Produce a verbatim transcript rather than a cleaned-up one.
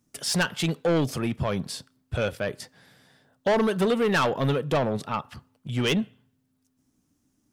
snatching all three points. Perfect. Order delivery now on the McDonald's app. You in?